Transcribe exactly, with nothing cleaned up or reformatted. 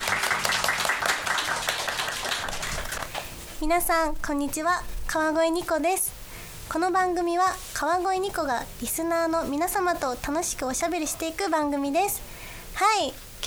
皆さんこんにちは、川越ニコです。この番組は川越ニコがリスナーの皆様と楽しくおしゃべりしていく番組です。はい、